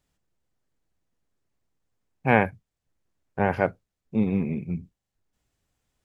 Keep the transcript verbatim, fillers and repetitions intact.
อ่าอ่าครับอืมอืมอืมอืม